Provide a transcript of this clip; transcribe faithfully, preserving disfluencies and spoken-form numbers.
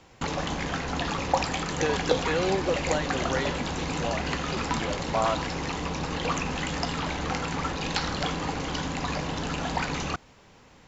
The, the Bills are playing the Ravens this one, which is the uh, monster.